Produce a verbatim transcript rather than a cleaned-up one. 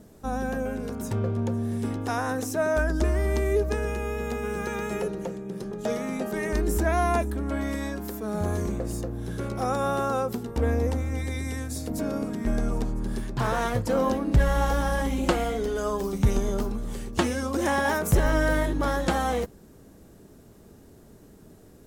As I leaving, leaving sacrifice of praise to you. Adonai Elohim, you have turned my life.